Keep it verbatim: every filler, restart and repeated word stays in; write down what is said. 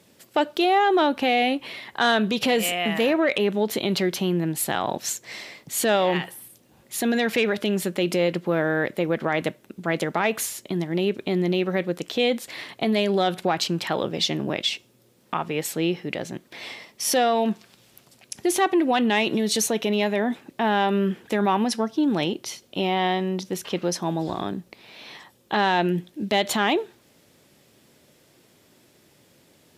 fuck yeah, I'm okay. Um, because yeah. they were able to entertain themselves. So yes. some of their favorite things that they did were they would ride the ride their bikes in their neighbor in the neighborhood with the kids, and they loved watching television, which obviously who doesn't? So this happened one night, and it was just like any other. Um, their mom was working late, and this kid was home alone. Um, bedtime.